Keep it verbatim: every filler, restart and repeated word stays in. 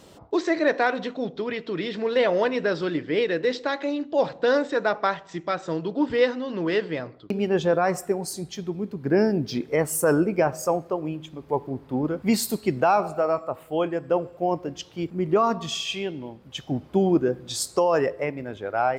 O secretário de Cultura e Turismo, Leônidas Oliveira, destaca a importância da participação do governo no evento. Em Minas Gerais tem um sentido muito grande essa ligação tão íntima com a cultura, visto que dados da Datafolha dão conta de que o melhor destino de cultura, de história é Minas Gerais.